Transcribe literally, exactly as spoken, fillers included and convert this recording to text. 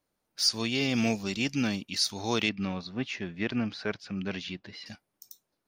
Своєї мови рідної і свого рідного звичаю вірним серцем держітеся.